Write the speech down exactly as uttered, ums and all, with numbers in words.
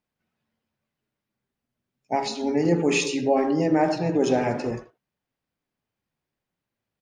افزونهی پشتیبانی متن دو جهته